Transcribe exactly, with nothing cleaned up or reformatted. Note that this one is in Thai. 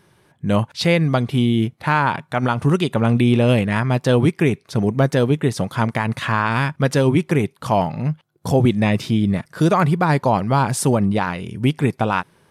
เนาะเช่นบางทีถ้ากำลังธุรกิจกำลังดีเลยนะมาเจอวิกฤตสมมติมาเจอวิกฤตสงครามการค้ามาเจอวิกฤตของโควิด สิบเก้า เนี่ยคือต้องอธิบายก่อนว่าส่วนใหญ่วิกฤตตลาด